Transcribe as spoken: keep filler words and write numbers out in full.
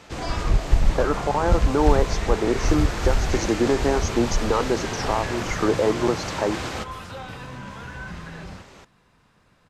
It requires no explanation, just as the universe needs none as it travels through endless time.